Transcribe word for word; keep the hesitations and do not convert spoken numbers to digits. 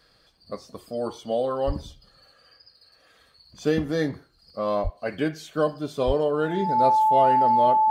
That's the four smaller ones. Same thing. Uh, I did scrub this out already, and that's fine. I'm not